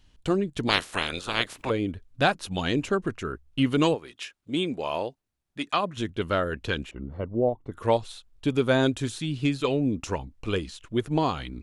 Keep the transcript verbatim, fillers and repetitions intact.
Turning to my friends, I explained, "That's my interpreter, Ivanovich." Meanwhile, the object of our attention had walked across to the van to see his own trunk placed with mine.